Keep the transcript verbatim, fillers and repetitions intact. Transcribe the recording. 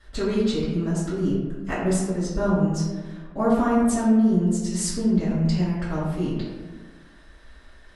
To reach it, he must leap, at risk of his bones, or find some means to swing down ten or twelve feet.